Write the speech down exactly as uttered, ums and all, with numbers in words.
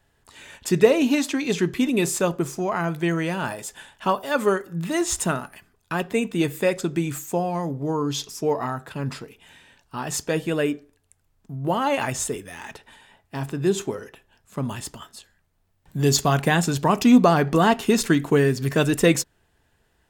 Today, history is repeating itself before our very eyes. However, this time, I think the effects will be far worse for our country. I speculate why I say that after this word from my sponsor. This podcast is brought to you by Black History Quiz, because it takes